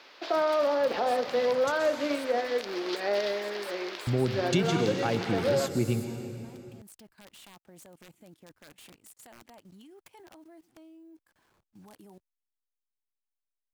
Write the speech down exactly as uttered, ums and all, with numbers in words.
More digital A P S with Instacart shoppers overthink your groceries so that you can overthink what you'll